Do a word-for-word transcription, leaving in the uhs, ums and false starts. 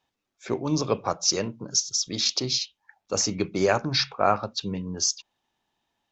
Für unsere Patienten ist es wichtig, dass sie Gebärdensprache zumindest